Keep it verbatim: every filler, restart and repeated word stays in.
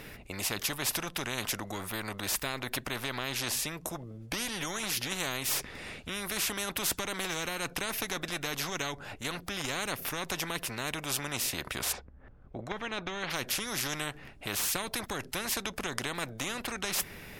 iniciativa estruturante do governo do estado que prevê mais de cinco bilhões de reais em investimentos para melhorar a trafegabilidade rural e ampliar a frota de maquinário dos municípios. O governador Ratinho Júnior ressalta a importância do programa dentro da